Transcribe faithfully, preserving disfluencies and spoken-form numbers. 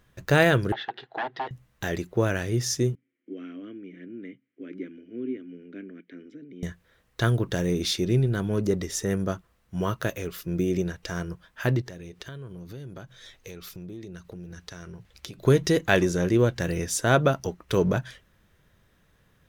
Jakaya Mrisho Kikwete alikuwa rais wa awamu ya nne wa Jamhuri ya Muungano wa Tanzania tangu tarehe ishirini na moja Desemba mwaka elfu mbili na tano hadi tarehe tano Novemba elfu mbili na kumi na tano. Kikwete alizaliwa tarehe saba Oktoba